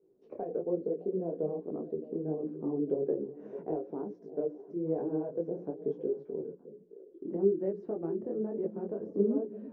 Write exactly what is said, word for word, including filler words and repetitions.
auch unsere Kinderdorf und auch die Kinder und Frauen dort erfasst, dass, die, äh, dass Assad gestürzt wurde. Sie haben selbst Verwandte im Land, Ihr Vater ist Syrer.